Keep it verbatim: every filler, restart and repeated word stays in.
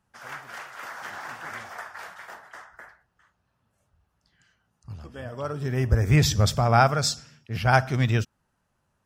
Muito bem, agora eu direi brevíssimas palavras, já que o ministro